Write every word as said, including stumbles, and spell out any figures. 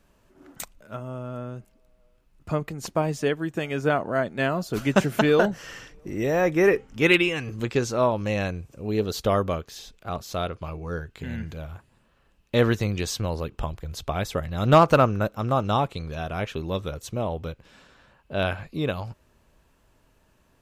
Uh, pumpkin spice everything is out right now, so get your fill. Yeah, get it, get it in because oh man, we have a Starbucks outside of my work, mm. and uh, everything just smells like pumpkin spice right now. Not that I'm not, I'm not knocking that. I actually love that smell, but uh, you know,